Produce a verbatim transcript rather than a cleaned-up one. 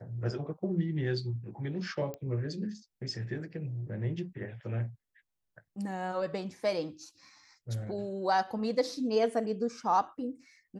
Mas eu nunca comi mesmo. Eu comi num shopping uma vez, mas tenho certeza que não é nem de perto, né? Não, é bem diferente. É. Tipo, a comida chinesa ali do shopping